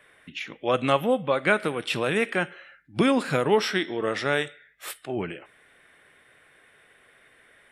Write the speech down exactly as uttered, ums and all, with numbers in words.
У одного богатого человека был хороший урожай в поле.